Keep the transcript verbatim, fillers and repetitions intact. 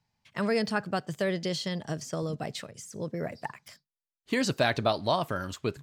And we're going to talk about the third edition of Solo by Choice. We'll be right back. Here's a fact about law firms with